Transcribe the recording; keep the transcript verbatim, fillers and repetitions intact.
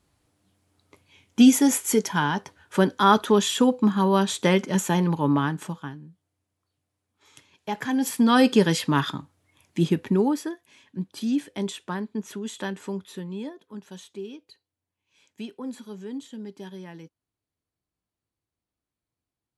Dieses Zitat von Arthur Schopenhauer stellt er seinem Roman voran. Er kann uns neugierig machen, wie Hypnose im tief entspannten Zustand funktioniert und versteht, wie unsere Wünsche mit der Realität